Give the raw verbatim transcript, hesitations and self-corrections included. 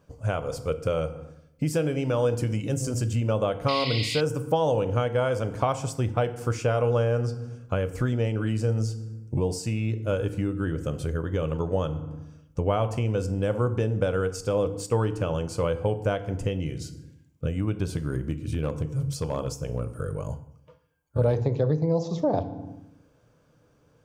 have us. But uh, he sent an email into the instance at gmail dot com, and he says the following. Hi, guys. I'm cautiously hyped for Shadowlands. I have three main reasons. We'll see uh, if you agree with them. So here we go. Number one, the WoW team has never been better at storytelling, so I hope that continues. Now, you would disagree because you don't think the Sylvanas thing went very well. But I think everything else was rad.